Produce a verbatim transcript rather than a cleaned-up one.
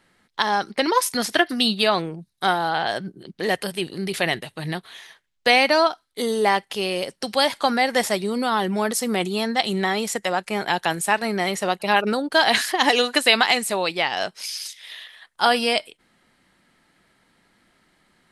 Ah, tenemos nosotros millón ah, platos di- diferentes, pues, ¿no? Pero la que tú puedes comer desayuno, almuerzo y merienda y nadie se te va a, que- a cansar ni nadie se va a quejar nunca, algo que se llama encebollado. Oye,